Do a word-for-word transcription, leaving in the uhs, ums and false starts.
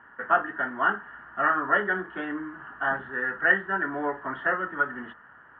Republican one. Ronald Reagan came as a president, a more conservative administration.